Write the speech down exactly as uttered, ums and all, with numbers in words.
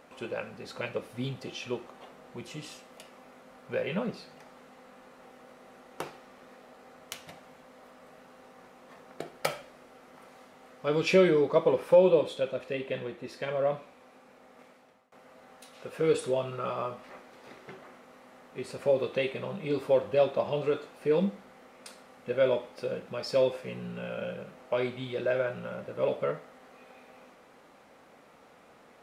to them, this kind of vintage look, which is very nice. I will show you a couple of photos that I've taken with this camera. The first one uh, is a photo taken on Ilford Delta one hundred film, developed uh, myself in uh, I D eleven uh, developer.